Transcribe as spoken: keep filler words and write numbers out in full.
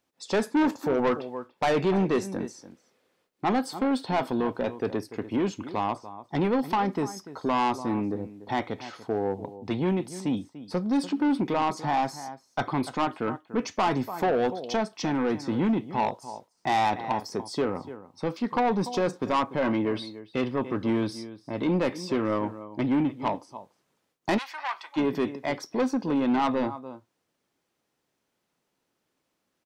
Stress moved forward by a given distance. Now let's first have a look at the distribution class, and you will find this class in the package for the unit C. So the distribution class has a constructor which by default just generates a unit pulse at offset zero. So if you call this just without parameters, it will produce at index zero a unit pulse. And if you want to give it explicitly another